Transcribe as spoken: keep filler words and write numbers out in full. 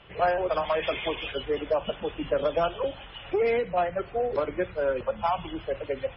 ሰላማዊ ሰልፎች በዚህ ድጋፍ ሰልፎች ይደረጋሉ። ይሄ በአይነቱ በእርግጥ በጣም ብዙ የተገኘ